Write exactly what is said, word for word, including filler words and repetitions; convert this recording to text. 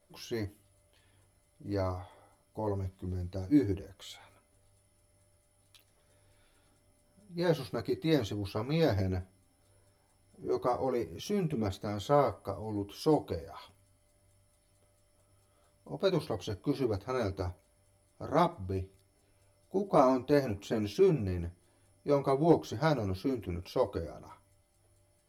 yksi ja kolmekymmentäyhdeksän. Jeesus näki tiensivussa miehen, joka oli syntymästään saakka ollut sokea. Opetuslapset kysyvät häneltä, Rabbi, kuka on tehnyt sen synnin, jonka vuoksi hän on syntynyt sokeana?